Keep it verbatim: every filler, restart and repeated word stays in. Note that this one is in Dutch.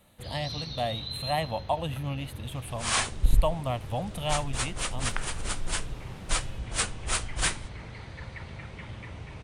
Eigenlijk bij vrijwel alle journalisten een soort van standaard wantrouwen zit aan